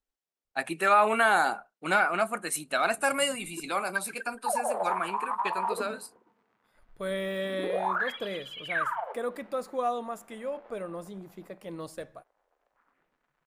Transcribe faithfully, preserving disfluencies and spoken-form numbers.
Aquí te va una, una, una fuertecita. Van a estar medio dificilonas. No sé qué tanto sabes de jugar Minecraft, qué tanto sabes. Pues dos, tres. O sea, creo que tú has jugado más que yo, pero no significa que no sepa.